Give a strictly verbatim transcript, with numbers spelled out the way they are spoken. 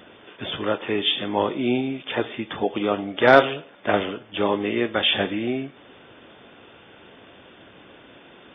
به صورت اجتماعی کسی طغیانگر در جامعه بشری